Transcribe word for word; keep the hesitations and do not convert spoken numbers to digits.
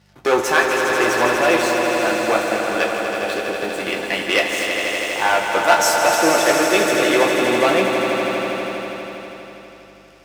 Build Tact is one of those, and worth taking a look, especially for printing in A B S. Uh, but that's, that's pretty much everything to get you up and running.